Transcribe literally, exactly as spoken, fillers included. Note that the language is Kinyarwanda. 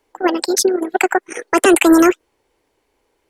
kubona kenshi n'umuntu avuga ko watandukanye nawe